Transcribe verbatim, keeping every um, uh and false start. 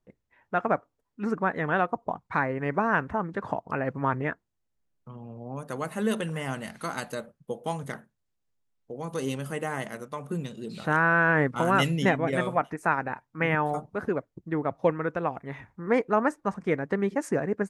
แล้วก็แบบรู้สึกว่าอย่างน้อยเราก็ปลอดภัยในบ้านถ้าเราเป็นเจ้าของอะไรประมาณเนี้ยอ๋อแต่ว่าถ้าเลือกเป็นแมวเนี่ยก็อาจจะปกป้องจากปกป้องตัวเองไม่ค่อยได้อาจจะต้องพึ่งอย่างอื่นหน่อยใช่เพอ่าราะว่าเน้นหนีเนี่ยอย่างเดียวในประวัติศาสตร์อะแมวครับก็คือแบบอยู่กับคนมาโดยตลอดไงไม่เราไม่เราสังเกตนะจะมีแค่เสือที่เป็น